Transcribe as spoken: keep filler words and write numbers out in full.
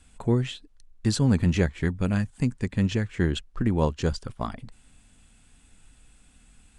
Of course, it's only conjecture, but I think the conjecture is pretty well justified.